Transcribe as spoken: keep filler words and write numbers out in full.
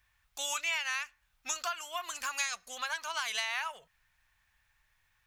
กูเนี่ยนะมึงก็รู้ว่ามึงทำงานกับกูมาตั้งเท่าไหร่แล้ว